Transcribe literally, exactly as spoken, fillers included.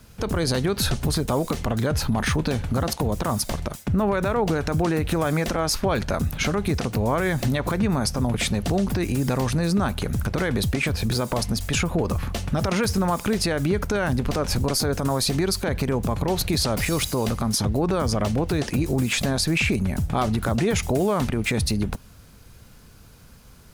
Это произойдет после того, как продлят маршруты городского транспорта. Новая дорога – это более километра асфальта, широкие тротуары, необходимые остановочные пункты и дорожные знаки, которые обеспечат безопасность пешеходов. На торжественном открытии объекта депутат Горсовета Новосибирска Кирилл Покровский сообщил, что до конца года заработает и уличное освещение, а в декабре школа при участии депутатов